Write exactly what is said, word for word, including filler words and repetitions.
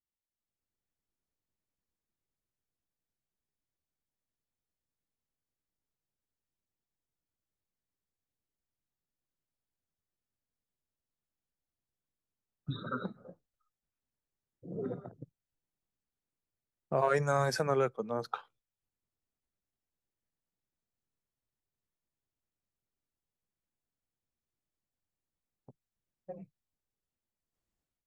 Ay, no, esa no la conozco.